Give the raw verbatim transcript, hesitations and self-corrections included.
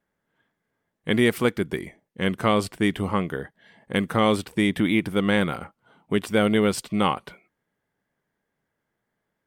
And he afflicted thee, and caused thee to hunger, and caused thee to eat the manna, which thou knewest not,